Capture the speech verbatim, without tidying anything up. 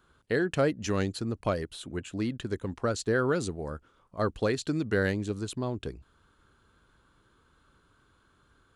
Airtight joints in the pipes, which lead to the compressed air reservoir, are placed in the bearings of this mounting.